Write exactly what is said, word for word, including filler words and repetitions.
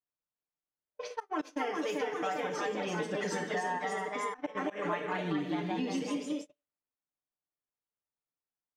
If someone says they don't like West Indians because of their, I don't know, white naive,